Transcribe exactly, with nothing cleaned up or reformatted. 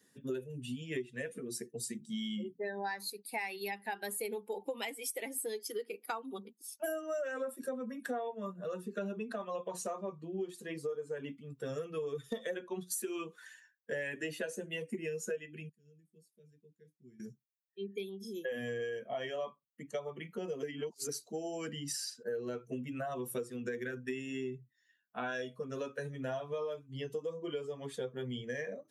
levam dias, né, para você conseguir... Eu acho que aí acaba sendo um pouco mais estressante do que calmante. Não, ela ficava bem calma, ela ficava bem calma, ela passava duas, três horas ali pintando, era como se eu é, deixasse a minha criança ali brincando e fosse fazer qualquer coisa. Entendi. É, aí ela ficava brincando, ela ia as cores, ela combinava, fazia um degradê. Aí, quando ela terminava, ela vinha toda orgulhosa a mostrar pra mim, né?